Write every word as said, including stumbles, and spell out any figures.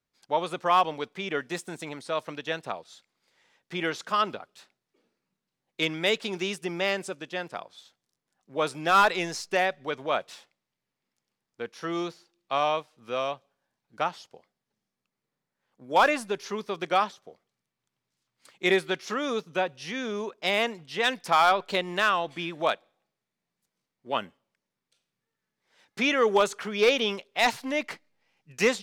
What was the problem with Peter distancing himself from the Gentiles? Peter's conduct in making these demands of the Gentiles was not in step with what? The truth of the gospel. What is the truth of the gospel? It is the truth that Jew and Gentile can now be what? One. Peter was creating ethnic dis-